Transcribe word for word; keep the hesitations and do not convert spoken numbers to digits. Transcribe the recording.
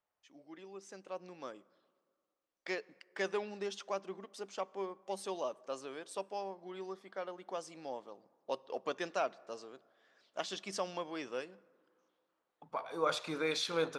O gorila centrado no meio. Cada um destes quatro grupos a puxar para, para o seu lado, estás a ver? Só para o gorila ficar ali quase imóvel. Ou, ou para tentar, estás a ver? Achas que isso é uma boa ideia? Opa, eu acho que a ideia é excelente.